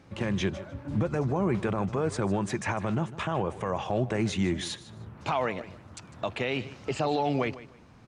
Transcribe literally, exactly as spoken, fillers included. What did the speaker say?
engine, but they're worried that Alberto wants it to have enough power for a whole day's use. Powering it. Okay, it's a long way